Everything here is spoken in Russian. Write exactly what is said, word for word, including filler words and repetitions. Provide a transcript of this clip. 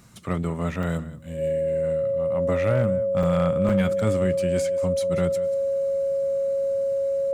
правда, уважаем и обожаем, но не отказывайте, если к вам собираются